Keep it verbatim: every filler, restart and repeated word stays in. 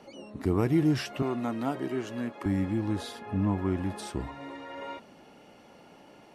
Говорили, что на набережной появилось новое лицо.